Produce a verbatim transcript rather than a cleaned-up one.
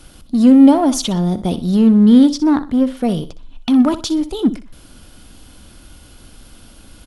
You know, Estrella, that you need not be afraid. And what do you think?